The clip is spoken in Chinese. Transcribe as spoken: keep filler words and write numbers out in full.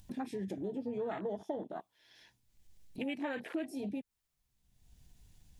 它是整个就是有点落后的，因为它的科技并